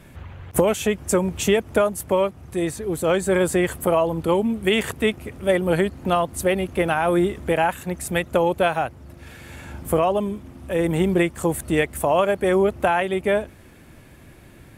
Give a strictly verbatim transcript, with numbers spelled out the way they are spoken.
Die Forschung zum Geschiebtransport ist aus unserer Sicht vor allem darum wichtig, weil man heute noch zu wenig genaue Berechnungsmethoden hat. Vor allem im Hinblick auf die Gefahrenbeurteilungen.